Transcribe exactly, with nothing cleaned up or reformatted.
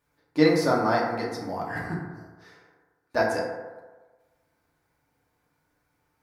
Getting sunlight and get some water. That's it.